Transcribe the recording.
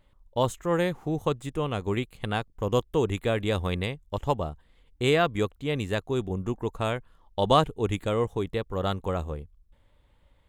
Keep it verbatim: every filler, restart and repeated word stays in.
অস্ত্ৰৰে সু-সজ্জিত নাগৰিক সেনাক প্ৰদত্ত অধিকাৰ দিয়া হয়নে অথবা এয়া ব্যক্তিয়ে নিজাকৈ বন্দুক ৰখাৰ অবাধ অধিকাৰৰ সৈতে প্ৰদান কৰা হয়?